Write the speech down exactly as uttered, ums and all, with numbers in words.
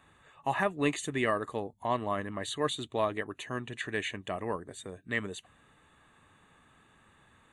I'll have links to the article online in my sources blog at return to tradition dot org. That's the name of this.